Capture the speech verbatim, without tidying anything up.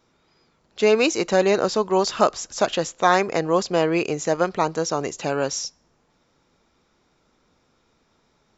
Jamie's Italian also grows herbs such as thyme and rosemary in Seven planters on its terrace.